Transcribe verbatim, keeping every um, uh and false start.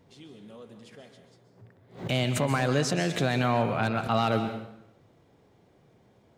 You and no other distractions. And for my listeners, because I know a lot of